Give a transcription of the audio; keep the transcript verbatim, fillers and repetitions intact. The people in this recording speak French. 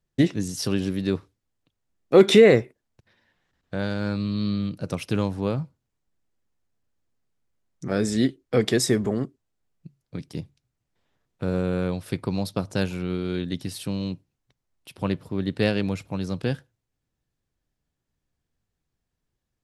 Si. Vas-y, sur les jeux vidéo. Ok. Euh, Attends, je te l'envoie. Vas-y. Ok, c'est bon. Ok. Euh, on fait comment? On se partage euh, les questions. Tu prends les, pro- les pairs et moi je prends les impairs?